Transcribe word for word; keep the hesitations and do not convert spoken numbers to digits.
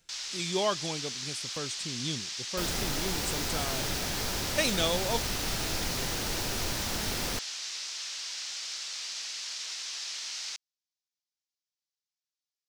you are going up against the first team unit. The first team unit sometimes, they know, okay.